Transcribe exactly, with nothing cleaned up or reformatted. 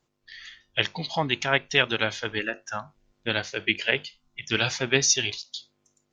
Elle comprend des caractères de l'alphabet latin, de l'alphabet grec et de l'alphabet cyrillique.